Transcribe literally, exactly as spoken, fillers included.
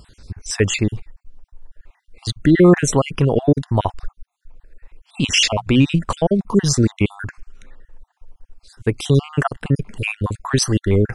said she. His beard is like an old mop. He shall be called Grizzly Beard. So the king got the nickname of Grizzly Beard.